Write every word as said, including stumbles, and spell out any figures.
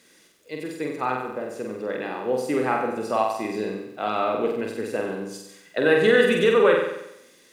Interesting time for Ben Simmons right now. We'll see what happens this offseason uh, with Mister Simmons. And then here's the giveaway.